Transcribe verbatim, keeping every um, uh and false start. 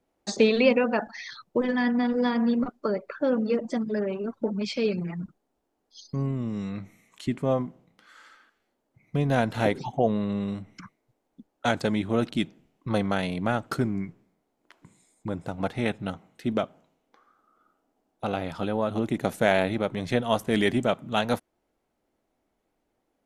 ซีเรียสว่าแบบเวลานั้นร้านนี้มาเปิดเพิ่มเยอะจังเลยก็คงไม่ใช่อย่างนั้นอืมคิดว่าไม่นานไทยก็คงอาจจะมีธุรกิจใหม่ๆมากขึ้นเหมือนต่างประเทศเนอะที่แบบอะไรเขาเรียกว่าธุรกิจกาแฟที่แบบอย่างเช่นออสเตรเลียที่แบบร้านกาแฟ